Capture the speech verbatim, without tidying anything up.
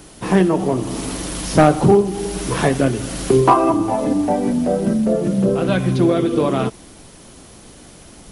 maxay noqon saakuun maxay dhali adaa ka jawaabi doonaa